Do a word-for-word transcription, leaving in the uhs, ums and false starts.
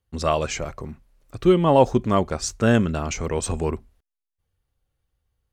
Zálešákom. A tu je malá ochutnávka z tém nášho rozhovoru.